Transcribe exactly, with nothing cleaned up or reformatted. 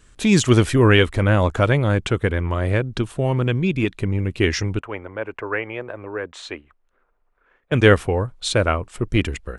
Teased with a fury of canal-cutting, I took it in my head to form an immediate communication between the Mediterranean and the Red Sea, and therefore set out for Petersburg.